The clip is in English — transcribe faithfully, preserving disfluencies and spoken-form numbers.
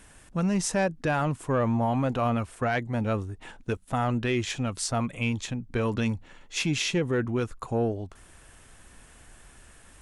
When they sat down for a moment on a fragment of the foundation of some ancient building, she shivered with cold.